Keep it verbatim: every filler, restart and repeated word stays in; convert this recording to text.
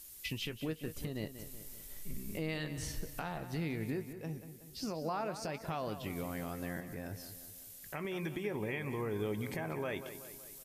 relationship with the tenant. And, ah, dude, it, just a lot of psychology going on there, I guess. I mean, to be a landlord, though, you kind of like...